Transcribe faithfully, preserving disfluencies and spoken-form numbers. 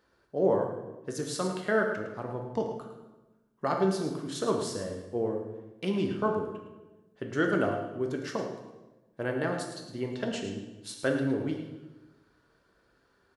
Or as if some character out of a book, Robinson Crusoe, say, or Amy Herbert, had driven up with a trunk and announced the intention of spending a week.